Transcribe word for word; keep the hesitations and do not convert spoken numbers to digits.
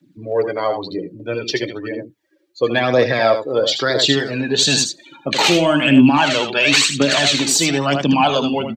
more than I was getting, than the chickens were getting. So now they have a scratch here, and this is a corn and Milo base. But as you can see, they like the Milo more than